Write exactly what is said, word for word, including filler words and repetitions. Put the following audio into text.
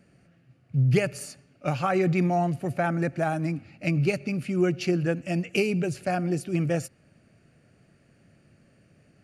gets a higher demand for family planning, and getting fewer children enables families to invest